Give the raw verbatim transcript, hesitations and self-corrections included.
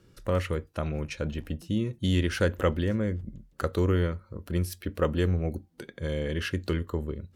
спрашивать там у чат джи пи ти и решать проблемы, которые, в принципе, проблемы могут э, решить только вы.